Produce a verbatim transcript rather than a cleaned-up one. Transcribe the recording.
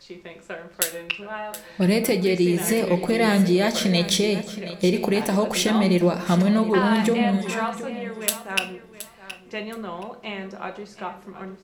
oretegereze uko erangi ya kinekye eri kuretaho kushemererwa hamwe n'obulungi omunju. Daniel Knoll and Audrey Scott from